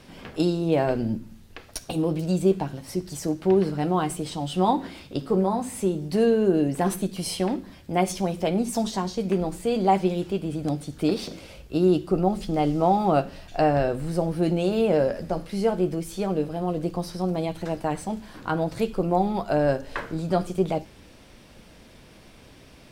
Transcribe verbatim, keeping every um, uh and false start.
et, euh, et mobilisée par ceux qui s'opposent vraiment à ces changements, et comment ces deux institutions, Nation et famille, sont chargées de dénoncer la vérité des identités, et comment finalement euh, vous en venez, euh, dans plusieurs des dossiers, en le, vraiment le déconstruisant de manière très intéressante, à montrer comment euh, l'identité de la